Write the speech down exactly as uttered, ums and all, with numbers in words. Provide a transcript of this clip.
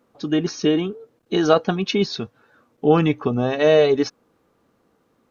fato deles serem exatamente isso, único, né? É, eles